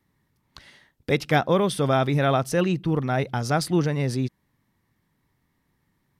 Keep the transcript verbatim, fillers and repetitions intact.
Peťka Orosová vyhrala celý turnaj a zaslúžene získala